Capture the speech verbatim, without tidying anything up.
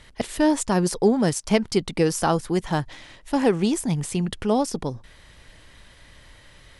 At first I was almost tempted to go south with her, for her reasoning seemed plausible.